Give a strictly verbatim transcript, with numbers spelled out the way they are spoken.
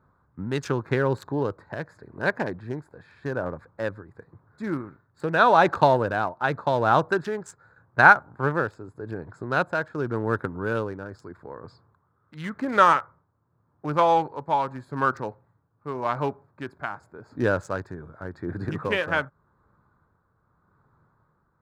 Mitchell Carroll School of Texting. That guy jinxed the shit out of everything. Dude. So now I call it out. I call out the jinx. That reverses the jinx. And that's actually been working really nicely for us. You cannot, with all apologies to Myrtle, who I hope gets past this. Yes, I too. I too do. You can't that. have